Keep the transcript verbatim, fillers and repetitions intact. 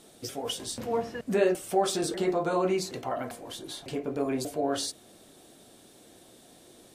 Forces. Forces. The forces capabilities, Department of Forces. Capabilities force.